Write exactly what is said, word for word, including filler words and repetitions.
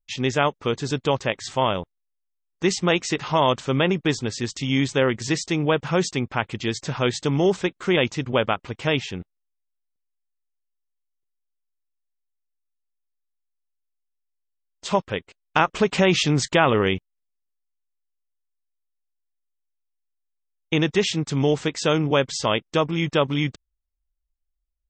is output as a .x file. This makes it hard for many businesses to use their existing web hosting packages to host a Morphic created web application. Topic: Applications Gallery. In addition to Morphic's own website w w w